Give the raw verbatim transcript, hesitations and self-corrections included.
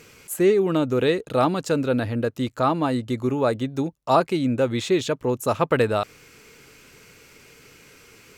ಸೇಉಣ ದೊರೆ ರಾಮಚಂದ್ರನ ಹೆಂಡತಿ ಕಾಮಾಯಿಗೆ ಗುರುವಾಗಿದ್ದು ಆಕೆಯಿಂದ ವಿಶೇಷ ಪ್ರೋತ್ಸಾಹ ಪಡೆದ.